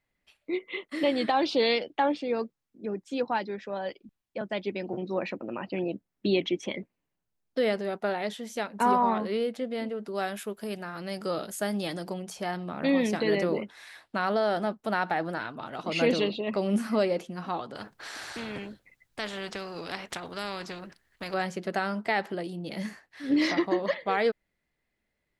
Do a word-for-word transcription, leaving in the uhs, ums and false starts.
那你当时当时有有计划，就是说要在这边工作什么的吗？就是你毕业之前。对呀，对呀，本来是想计划的，哦，因为这边就读完书可以拿那个三年的工签嘛，然后嗯，想着就对对对，拿了，那不拿白不拿嘛，然后那就是是是，工作也挺好的，嗯。但是就哎找不到就没关系，就当 gap 了一年，然后玩儿